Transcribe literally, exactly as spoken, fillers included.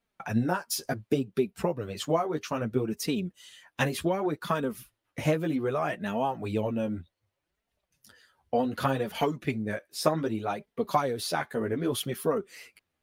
And that's a big, big problem. It's why we're trying to build a team. And it's why we're kind of heavily reliant now, aren't we, on um, on kind of hoping that somebody like Bukayo Saka and Emil Smith-Rowe